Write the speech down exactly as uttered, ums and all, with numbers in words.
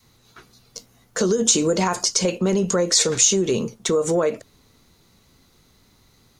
Colucci would have to take many breaks from shooting to avoid